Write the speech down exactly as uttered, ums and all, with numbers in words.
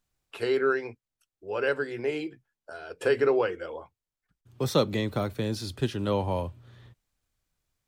catering, whatever you need. Uh, take it away, Noah. What's up, Gamecock fans? This is pitcher Noah Hall.